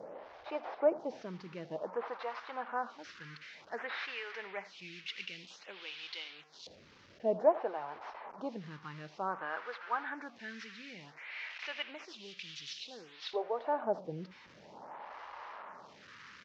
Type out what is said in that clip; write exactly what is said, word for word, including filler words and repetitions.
She had scraped the sum together at the suggestion of her husband as a shield and refuge against a rainy day. Her dress allowance, given her by her father, was one hundred pounds a year, so that Missus Wilkins's clothes were what her husband